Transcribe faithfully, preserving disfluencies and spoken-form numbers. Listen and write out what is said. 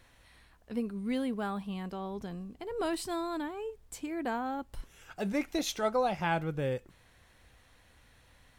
I think really well handled and, and emotional, and I teared up. I think the struggle I had with it